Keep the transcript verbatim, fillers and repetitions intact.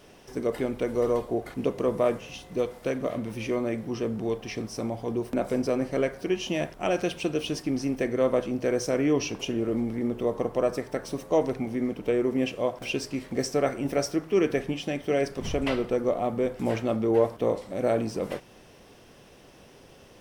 dwa tysiące piątego roku doprowadzić do tego, aby w Zielonej Górze było tysiąc samochodów napędzanych elektrycznie, ale też przede wszystkim zintegrować interesariuszy, czyli mówimy tu o korporacjach taksówkowych, mówimy tutaj również o wszystkich gestorach infrastruktury technicznej, która jest potrzebna do tego, aby można było to realizować.